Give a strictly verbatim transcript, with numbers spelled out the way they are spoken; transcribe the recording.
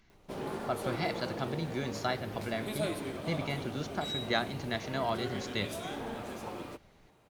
But perhaps as the company grew in size and popularity, they began to lose touch with their international audience instead.